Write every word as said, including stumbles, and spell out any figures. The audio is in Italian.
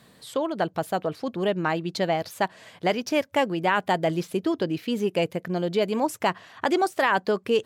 solo dal passato al futuro e mai viceversa. La ricerca, guidata dall'Istituto di Fisica e Tecnologia di Mosca, ha dimostrato che